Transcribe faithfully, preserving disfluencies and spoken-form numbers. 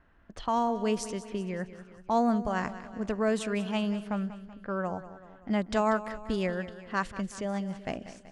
a tall, wasted figure, all in black, with a rosary hanging from the girdle, and a dark beard half concealing the face.